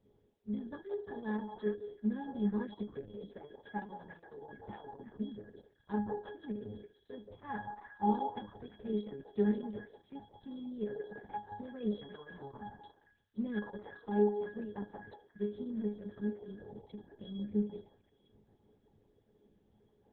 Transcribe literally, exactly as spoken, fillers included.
Now, sometimes I after not only in our secret news that travel for one thousand meters, other countries surpassed all expectations during their fifteen years of exploration on Mars. Now, despite every effort, the team has been unable to gain complete